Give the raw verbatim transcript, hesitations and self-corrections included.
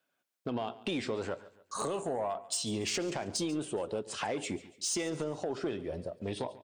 那么 D 说的是合伙企业生产经营所得采取先分后税的原则，没错。